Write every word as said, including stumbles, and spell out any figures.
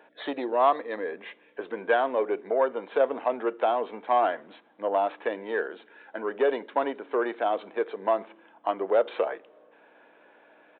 C D ROM image has been downloaded more than seven hundred thousand times in the last ten years, and we're getting twenty to thirty thousand hits a month on the website.